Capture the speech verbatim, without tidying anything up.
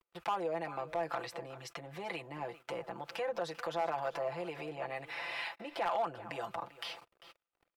paljon enemmän paikallisten ihmisten verinäytteitä, mutta kertoisitko sairaanhoitaja Heli Viljanen, mikä on biopankki?